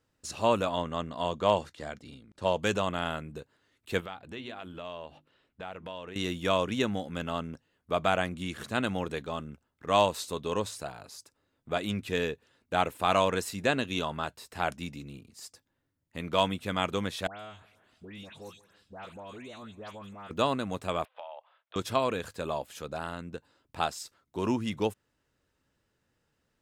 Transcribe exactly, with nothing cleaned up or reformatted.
از حال آنان آگاه کردیم تا بدانند که وعده الله درباره یاری مؤمنان و برانگیختن مردگان راست و درست است و اینکه در فرارسیدن قیامت تردیدی نیست. هنگامی که مردم شهر بین خود درباره آن جوانمردان متوفا دچار اختلاف شدند، پس گروهی گفت